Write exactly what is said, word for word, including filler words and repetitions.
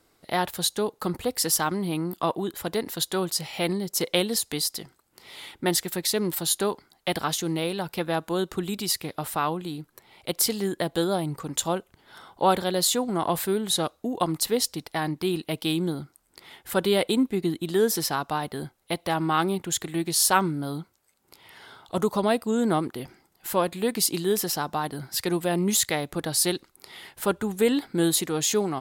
er at forstå komplekse sammenhænge og ud fra den forståelse handle til alles bedste. Man skal for eksempel forstå, at rationaler kan være både politiske og faglige, at tillid er bedre end kontrol, og at relationer og følelser uomtvisteligt er en del af gamet. For det er indbygget i ledelsesarbejdet, at der er mange, du skal lykkes sammen med. Og du kommer ikke udenom det. For at lykkes i ledelsesarbejdet skal du være nysgerrig på dig selv, for du vil møde situationer,